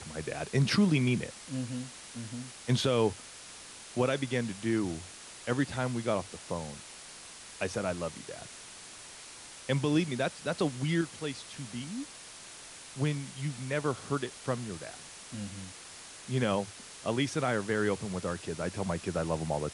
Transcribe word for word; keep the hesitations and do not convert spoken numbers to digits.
to my dad and truly mean it. Mm-hmm. Mm-hmm. And so what I began to do every time we got off the phone, I said, I love you, Dad. And believe me, that's that's a weird place to be when you've never heard it from your dad. Mm-hmm. You know, Elise and I are very open with our kids. I tell my kids I love them all the